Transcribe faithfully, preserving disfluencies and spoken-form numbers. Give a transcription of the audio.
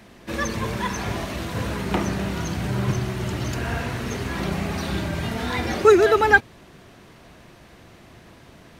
Uy, ano man